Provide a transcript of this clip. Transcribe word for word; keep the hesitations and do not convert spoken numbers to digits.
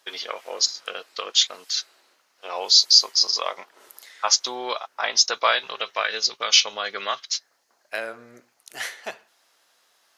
bin ich auch aus äh, Deutschland raus sozusagen. Hast du eins der beiden oder beide sogar schon mal gemacht? Ähm,